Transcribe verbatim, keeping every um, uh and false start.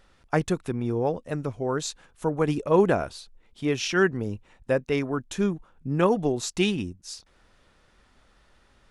I took the mule and the horse for what he owed us. He assured me that they were two noble steeds.